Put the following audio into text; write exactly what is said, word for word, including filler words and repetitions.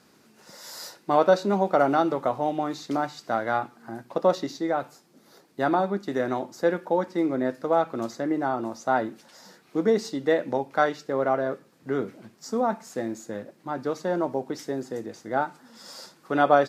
まあ、私の方から何度か訪問しましたが、今年しがつ、山口でのセルコーチングネットワークのセミナーの際、宇部市で牧会しておられる津脇先生、まあ、女性の牧師先生ですが、船橋